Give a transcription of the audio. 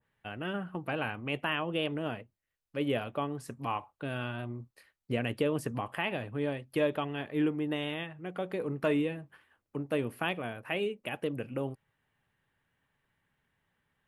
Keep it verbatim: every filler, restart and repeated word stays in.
Ờ, nó không phải là meta của game nữa rồi. Bây giờ con support ờ, dạo này chơi con support khác rồi Huy ơi, chơi con ờ, Illumina á, nó có cái ulti á, ulti một phát là thấy cả team địch luôn.